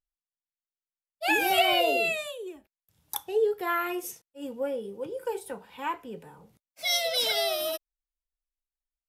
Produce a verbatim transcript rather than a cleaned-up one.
Yay! Hey, you guys. Hey, wait, what are you guys so happy about?